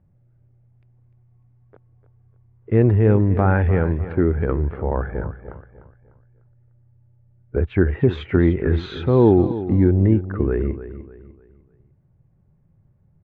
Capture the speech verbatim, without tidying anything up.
In Him, by Him, through Him, for Him. That your history is so uniquely